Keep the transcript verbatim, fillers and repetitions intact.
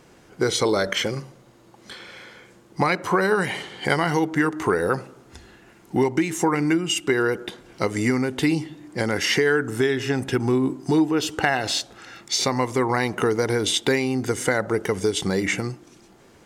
this election, my prayer, and I hope your prayer, will be for a new spirit of unity and a shared vision to move, move us past some of the rancor that has stained the fabric of this nation.